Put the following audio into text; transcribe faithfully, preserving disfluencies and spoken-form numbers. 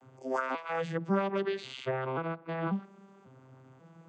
Well, I should probably be shut up now.